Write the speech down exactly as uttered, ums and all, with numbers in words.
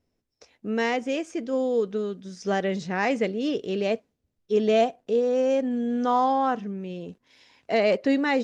Mas esse do do dos laranjais ali, ele é ele é enorme. Eh, tu imagi